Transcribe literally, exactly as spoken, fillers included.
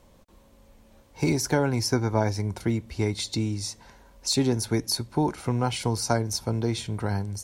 He is currently supervising three PhD students with support from National Science Foundation grants.